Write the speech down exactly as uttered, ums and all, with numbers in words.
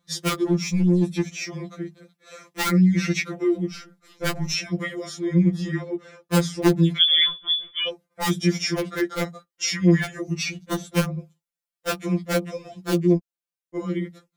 Сподручнилась девчонкой-то, парнишечка бы лучше, обучил бы его своему делу, пособник сделал, а с девчонкой как, чему я ее учить-то стану? Потом подумал, подумал, говорит,